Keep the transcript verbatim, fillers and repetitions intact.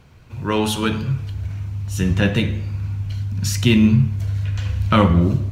Rosewood Synthetic Skin 二胡。